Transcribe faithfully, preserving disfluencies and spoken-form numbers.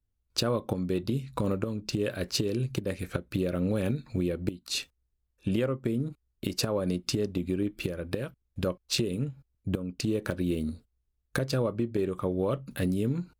cawa kombedi kono dong tye acel ki dakika pyera ang'wen wi abic. Liero piny i cawa ni tye digri pyera adek, dok ceng dong tye ka ryeny. Ka cawa bibedo ka wot anyim,